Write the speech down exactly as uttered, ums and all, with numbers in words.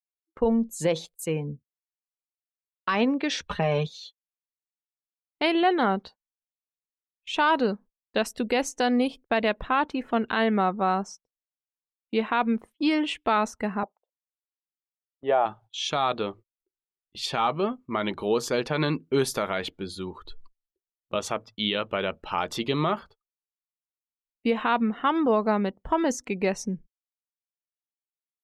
Punkt sechzehn. Ein Gespräch. Hey Lennart, schade, dass du gestern nicht bei der Party von Alma warst. Wir haben viel Spaß gehabt. Ja, schade. Ich habe meine Großeltern in Österreich besucht. Was habt ihr bei der Party gemacht? Wir haben Hamburger mit Pommes gegessen.